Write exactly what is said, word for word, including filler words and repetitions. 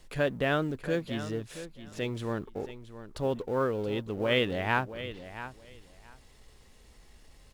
cut down the cookies if things weren't told orally the way they happened.